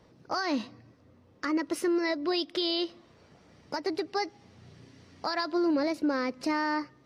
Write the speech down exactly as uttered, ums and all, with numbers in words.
Oi, anak pesan melebu iki. Kata cepet. Ora perlu males maca.